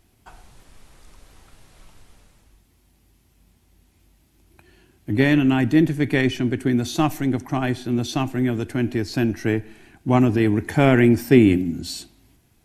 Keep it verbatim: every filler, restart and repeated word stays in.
Again, an identification between the suffering of Christ and the suffering of the twentieth century, one of the recurring themes.